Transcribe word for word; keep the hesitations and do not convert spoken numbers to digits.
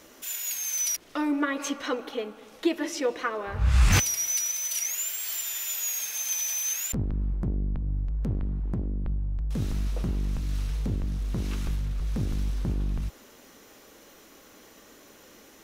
O mighty pumpkin, give us your power.